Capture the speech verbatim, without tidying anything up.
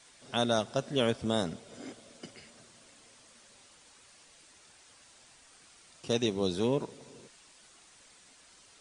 على قتل عثمان. كذب وزور